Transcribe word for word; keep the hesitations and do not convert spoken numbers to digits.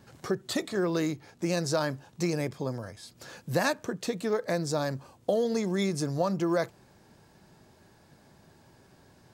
particularly the enzyme D N A polymerase. That particular enzyme only reads in one direction.